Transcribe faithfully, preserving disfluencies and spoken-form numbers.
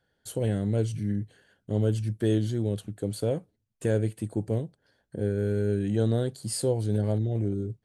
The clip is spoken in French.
Ce soir, il y a un match du, un match du P S G ou un truc comme ça. T'es avec tes copains. Euh, Il y en a un qui sort généralement le,